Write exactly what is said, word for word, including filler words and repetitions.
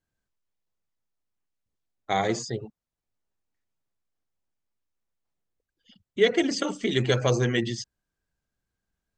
Ai, sim. E aquele seu filho que ia fazer medicina?